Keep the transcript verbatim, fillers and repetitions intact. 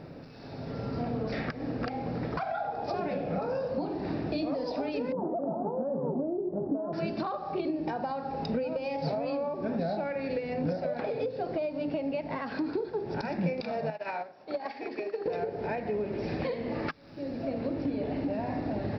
Sorry. Put in the stream. We talking about reverse stream. Sorry, Lynn. Sorry. It's okay. We can get out. I can get that out. Yeah. I can get it out. I do it. You can put here. Yeah.